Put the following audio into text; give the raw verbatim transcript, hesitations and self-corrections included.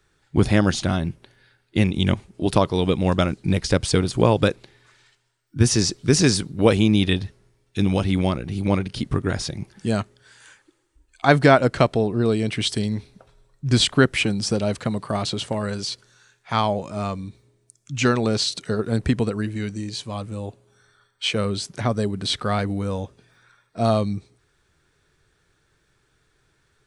with Hammerstein. In, you know, we'll talk a little bit more about it next episode as well, but this is this is what he needed and what he wanted. He wanted to keep progressing. Yeah. I've got a couple really interesting descriptions that I've come across as far as how um, journalists or and people that review these vaudeville shows, how they would describe Will. Um,